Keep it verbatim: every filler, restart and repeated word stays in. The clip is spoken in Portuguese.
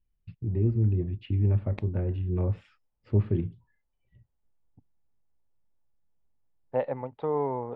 Deus me livre, tive na faculdade, nossa, sofri. É, é muito.